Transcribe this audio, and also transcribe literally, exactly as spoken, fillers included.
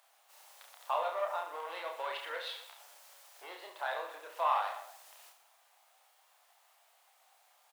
however unruly or boisterous, he is entitled to defy.